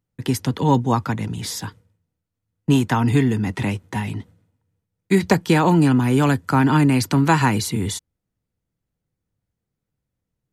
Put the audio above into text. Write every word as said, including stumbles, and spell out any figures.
arkistot Åbo Akademissa. Niitä on hyllymetreittäin. Yhtäkkiä ongelma ei olekaan aineiston vähäisyys,